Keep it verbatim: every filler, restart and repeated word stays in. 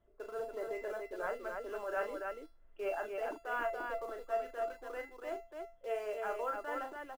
Internacional, Marcelo Morales, que ante este comentario tan recurrente eh, aborda la